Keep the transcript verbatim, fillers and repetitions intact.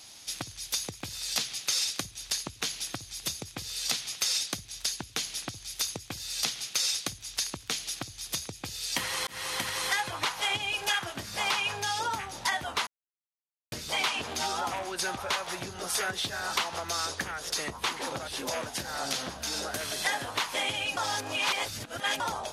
Always and forever, you my sunshine, on my mind constant. Think about you all the time. You my everything. Everything on it, like oh.